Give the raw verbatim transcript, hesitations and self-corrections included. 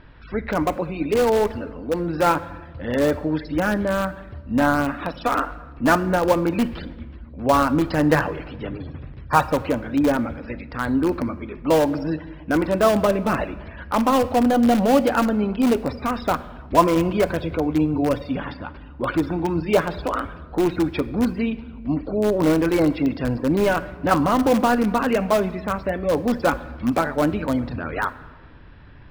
Afrika, ambapo hii leo tunazungumza eh, kuhusiana na hasa namna wamiliki wa mitandao ya kijamii, hasa ukiangalia magazeti tandu kama vile blogs na mitandao mbalimbali, ambao kwa namna moja ama nyingine kwa sasa wameingia katika ulingo wa siasa, wakizungumzia haswa kuhusu uchaguzi mkuu unaoendelea nchini Tanzania na mambo mbalimbali ambayo hivi sasa yamewagusa mpaka kuandika kwenye mitandao yao.